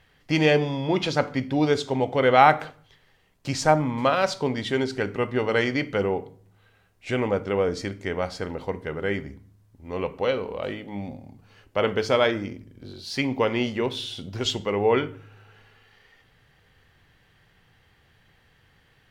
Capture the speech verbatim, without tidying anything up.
Tiene muchas aptitudes como quarterback, quizá más condiciones que el propio Brady, pero yo no me atrevo a decir que va a ser mejor que Brady. No lo puedo. Hay, para empezar, hay cinco anillos de Super Bowl.